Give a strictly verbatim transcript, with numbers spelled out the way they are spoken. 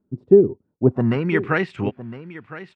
too. With the Name Your Price tool, the Name Your Price